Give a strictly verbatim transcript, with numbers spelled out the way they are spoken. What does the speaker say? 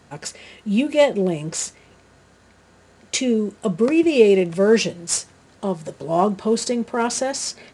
you get links to abbreviated versions of the blog posting process,